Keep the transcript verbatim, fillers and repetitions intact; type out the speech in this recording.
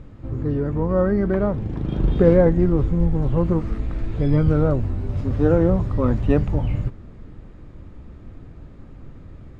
Porque yo me pongo a ver y esperar. Pelear aquí los unos con los otros, peleando el agua. Prefiero yo con el tiempo.